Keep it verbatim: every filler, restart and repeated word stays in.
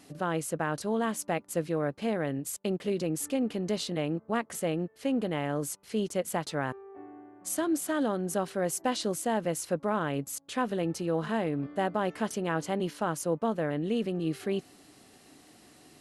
advice about all aspects of your appearance, including skin conditioning, waxing, fingernails, feet, et cetera. Some salons offer a special service for brides, traveling to your home, thereby cutting out any fuss or bother and leaving you free.